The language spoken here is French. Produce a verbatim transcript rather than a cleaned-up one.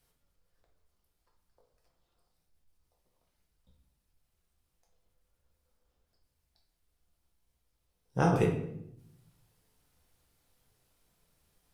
Ah oui.